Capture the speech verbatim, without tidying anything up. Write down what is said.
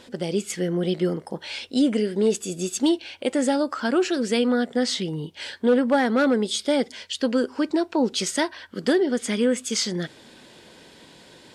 подарить своему ребенку. Игры вместе с детьми – это залог хороших взаимоотношений. Но любая мама мечтает, чтобы хоть на полчаса в доме воцарилась тишина.